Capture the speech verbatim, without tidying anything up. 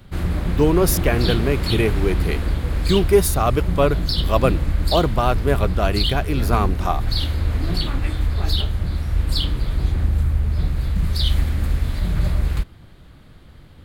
دونوں اسکینڈل میں گھرے ہوئے تھے کیونکہ سابق پر غبن اور بعد میں غداری کا الزام تھا۔